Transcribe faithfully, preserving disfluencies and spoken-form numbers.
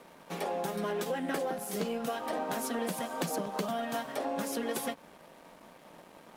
Amalwana waziva, masulese usokola, masulese